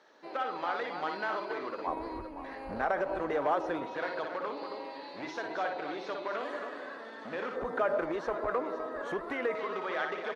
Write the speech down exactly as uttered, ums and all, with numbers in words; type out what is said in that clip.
மழை மண்ணாக போய்விடுமா, நரகத்தினுடைய வாசல் திறக்கப்படும், விஷக்காற்று வீசப்படும், நெருப்பு காற்று வீசப்படும், சுத்தியிலை கொண்டு போய் அடிக்க